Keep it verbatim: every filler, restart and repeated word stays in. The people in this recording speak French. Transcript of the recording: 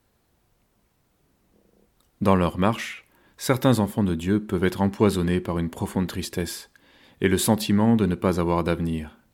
Dans leur marche, certains enfants de Dieu peuvent être empoisonnés par une profonde tristesse et le sentiment de ne pas avoir d'avenir.